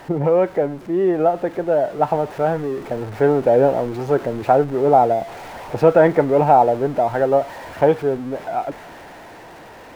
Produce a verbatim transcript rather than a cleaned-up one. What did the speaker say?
اللي هو كان في لقطه كده لاحمد فهمي كان في فيلم تقريبا او مسلسل، كان مش عارف بيقول على، بس هو تقريبا كان بيقولها على بنت او حاجه، اللي هو خايف